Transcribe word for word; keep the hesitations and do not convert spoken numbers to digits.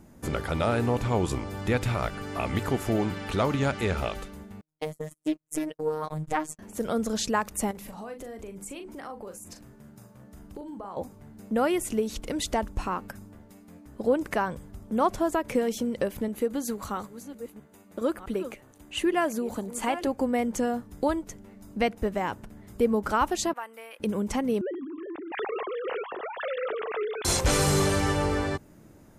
Von der Kanal Nordhausen, der Tag. Am Mikrofon Claudia Erhardt. Es ist siebzehn Uhr und das sind unsere Schlagzeilen für heute, den zehnten August. Umbau. Neues Licht im Stadtpark. Rundgang. Nordhäuser Kirchen öffnen für Besucher. Rückblick. Schüler suchen Zeitdokumente und Wettbewerb. Demografischer Wandel in Unternehmen.